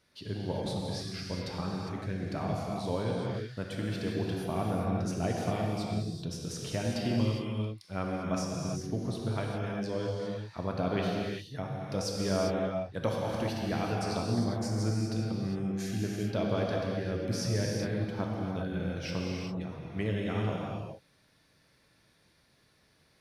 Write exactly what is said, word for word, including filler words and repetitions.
ich irgendwo auch so ein bisschen spontan entwickeln darf und soll. Natürlich der rote Faden anhand des Leitfadens und das, das Kernthema, ähm, was im Fokus behalten werden soll. Aber dadurch, ja, dass wir ja doch auch durch die Jahre zusammengewachsen sind, ähm, viele Mitarbeiter, die wir bisher interviewt hatten, äh, schon ja, mehrere Jahre